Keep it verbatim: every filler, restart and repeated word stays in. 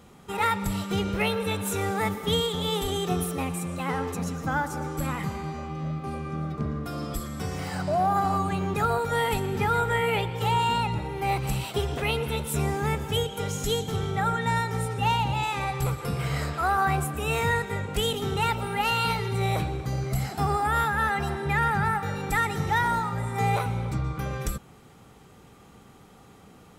He brings it to her feet and smacks it down till she falls to the ground. Oh, and over and over again, he brings it to her feet till she can no longer stand. Oh, and still the beating never ends. Oh, on and on and on it goes.